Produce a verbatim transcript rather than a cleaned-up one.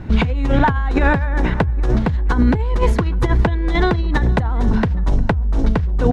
Hey, you liar, I may be sweet, definitely not dumb. The